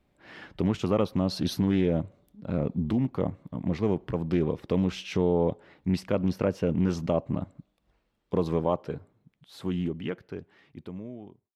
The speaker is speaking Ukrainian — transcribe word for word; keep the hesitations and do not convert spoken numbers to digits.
Тому що зараз у нас існує думка, можливо, правдива, в тому, що міська адміністрація не здатна розвивати свої об'єкти, і тому